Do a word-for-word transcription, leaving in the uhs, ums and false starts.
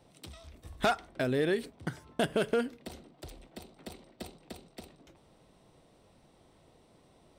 Ha, erledigt.